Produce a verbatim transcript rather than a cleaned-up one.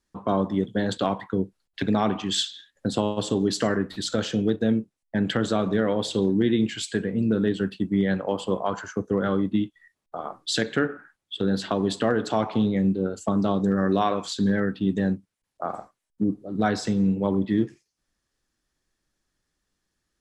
about the advanced optical technologies. And so also we started discussion with them, and turns out they're also really interested in the laser T V and also ultra short throw L E D uh, sector. So that's how we started talking, and uh, found out there are a lot of similarity then uh, licensing what we do.